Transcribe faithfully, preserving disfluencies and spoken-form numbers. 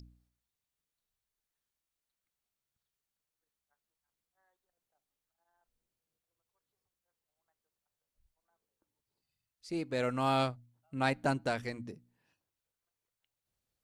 Sí, pero no, no hay tanta gente.